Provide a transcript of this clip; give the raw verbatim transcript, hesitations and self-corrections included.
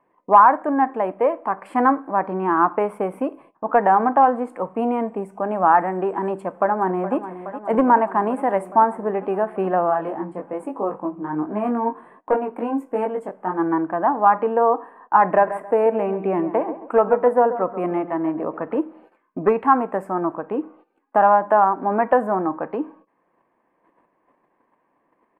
వాడుతున్నట్లయితే తక్షణం వాటిని ఆపేసేసి ఒక డర్మటాలజిస్ట్ ఒపీనియన్ తీసుకొని వాడండి అని చెప్పడం అనేది ఇది మన కనీస రెస్పాన్సిబిలిటీగా ఫీల్ అవ్వాలి అని చెప్పేసి కోరుకుంటున్నాను. నేను కొన్ని క్రీమ్స్ పేర్లు చెప్తానన్నాను కదా, వాటిల్లో ఆ డ్రగ్స్ పేర్లు ఏంటి అంటే క్లోబెటజోల్ ప్రొపియనేట్ అనేది ఒకటి, బీటామిథసోన్ ఒకటి, తర్వాత మొమెటజోన్ ఒకటి,